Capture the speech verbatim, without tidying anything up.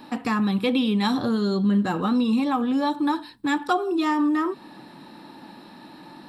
รการมันก็ดีนะเออมันแบบว่ามีให้เราเลือกเนาะน้ำต้มยำน้ำ